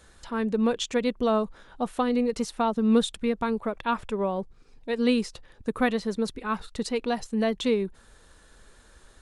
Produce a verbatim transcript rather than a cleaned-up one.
time the much-dreaded blow of finding that his father must be a bankrupt after all. At least, the creditors must be asked to take less than their due.